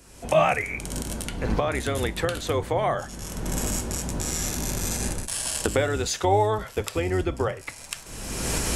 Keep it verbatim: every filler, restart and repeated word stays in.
Body. And bodies only turn so far. The better the score, the cleaner the brake.